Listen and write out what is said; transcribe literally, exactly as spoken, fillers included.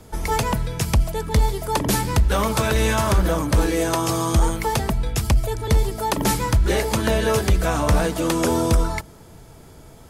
Don Corleone, Don Corleone. Dekunle lo ni kawajo.